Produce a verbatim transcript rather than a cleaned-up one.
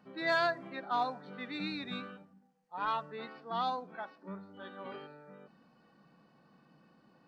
Tie ir augsti vīri, abīs laukas kursteņos.